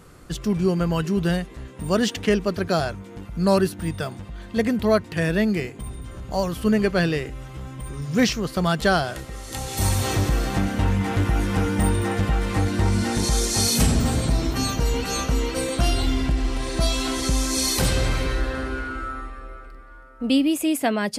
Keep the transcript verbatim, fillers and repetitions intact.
Studio में मौजूद हैं वरिष्ठ खेल पत्रकार नॉरिस प्रीतम। लेकिन थोड़ा ठहरेंगे और सुनेंगे पहले विश्व समाचार। बीबीसी समाचार